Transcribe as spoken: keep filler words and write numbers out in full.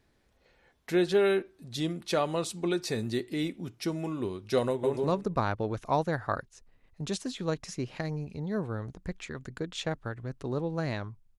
treasurer Jim চামার্স বলেছেন যে এই উচ্চ মূল্য জনগণ love the Bible with all their hearts, and just as you like to see hanging in your room the picture of the Good Shepherd with the little lamb,